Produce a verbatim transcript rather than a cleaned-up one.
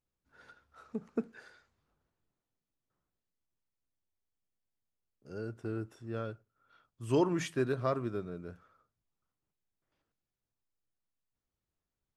Evet, evet ya, zor müşteri harbiden öyle.